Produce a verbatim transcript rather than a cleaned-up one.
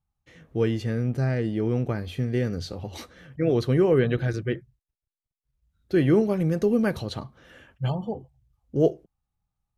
我以前在游泳馆训练的时候，因为我从幼儿园就开始被，对，游泳馆里面都会卖烤肠，然后我